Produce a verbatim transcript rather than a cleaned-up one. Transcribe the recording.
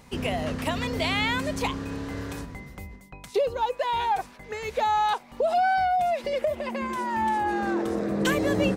Mika coming down the track. She's right there! Mika! Woohoo! Yeah! Hi, Bilby.